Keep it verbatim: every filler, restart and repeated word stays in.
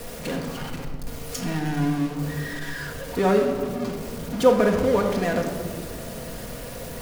Jag jobbade hårt med att